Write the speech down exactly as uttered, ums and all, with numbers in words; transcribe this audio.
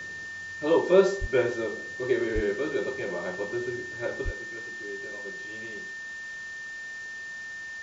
Hello, first there's a okay wait wait wait first we are talking about hypothesis hypothetical situation of a genie